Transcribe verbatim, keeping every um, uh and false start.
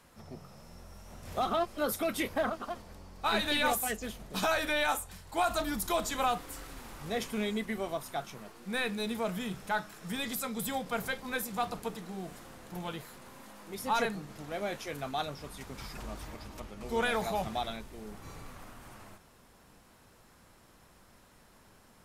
Aha, naskoči! Айде и аз! Айде и аз! Колата ми отскочи, брат! Нещо не ни бива в скачането. Не, не ни върви. Как? Винаги съм го взимал перфектно, не си двата пъти го провалих. Мисля, Арен... че проблема е, че е намалям, защото си кончиш шоколад, си почва твърде много. Тореро хо! Намалянето...